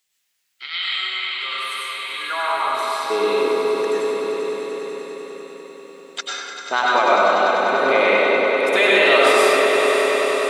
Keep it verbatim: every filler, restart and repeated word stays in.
Está de acuerdo.